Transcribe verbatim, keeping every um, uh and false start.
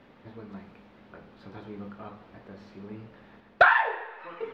That's what like, like sometimes we look up at the ceiling.